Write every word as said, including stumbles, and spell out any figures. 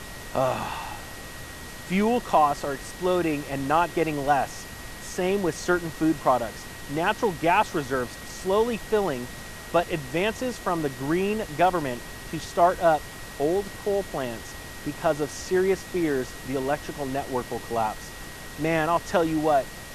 Uh, fuel costs are exploding and not getting less. Same with certain food products. Natural gas reserves slowly filling, but advances from the green government to start up old coal plants because of serious fears the electrical network will collapse. Man, I'll tell you what,